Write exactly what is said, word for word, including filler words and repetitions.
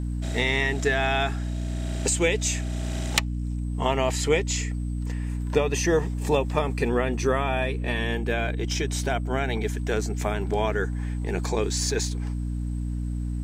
and uh, a switch, on-off switch. Though the SureFlow pump can run dry, and uh, it should stop running if it doesn't find water in a closed system.